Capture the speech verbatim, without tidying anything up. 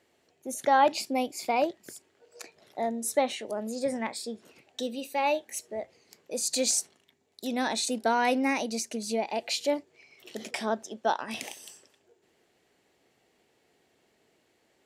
This guy just makes fakes, um, special ones. He doesn't actually give you fakes, but it's just, you're not actually buying that, he just gives you an extra with the card that you buy.